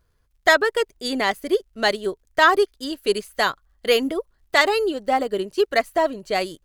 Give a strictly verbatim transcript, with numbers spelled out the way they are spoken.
తబకత్ ఇ నాసిరి మరియు తారిఖ్ ఇ ఫిరిష్తా రెండూ తరైన్ యుద్ధాల గురించి ప్రస్తావించాయి.